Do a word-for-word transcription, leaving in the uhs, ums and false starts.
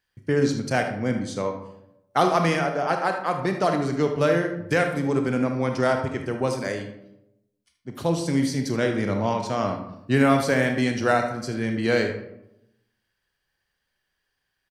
He fears from attacking Wemby. So, I, I mean, I, I, I've been thought he was a good player. Definitely would have been a number one draft pick if there wasn't a the closest thing we've seen to an alien in a long time. You know what I'm saying? Being drafted into the N B A.